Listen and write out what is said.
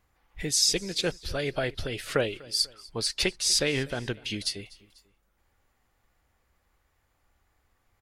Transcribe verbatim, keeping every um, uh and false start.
His signature play-by-play phrase was "kick, save, and a beauty".